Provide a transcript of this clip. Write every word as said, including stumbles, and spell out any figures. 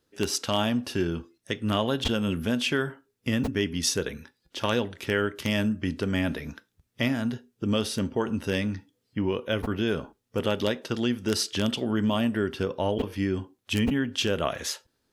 this time to acknowledge an adventure in babysitting. Childcare can be demanding and the most important thing you will ever do. But I'd like to leave this gentle reminder to all of you junior Jedis.